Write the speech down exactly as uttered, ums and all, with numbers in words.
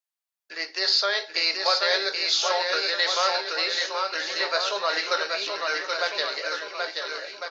Les dessins et les modèles sont un élément de l'innovation dans l'économie matérielle.